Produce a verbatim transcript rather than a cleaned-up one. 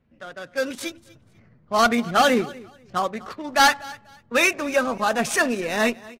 得到更新。花比条理，草比枯干，唯独耶和华的圣言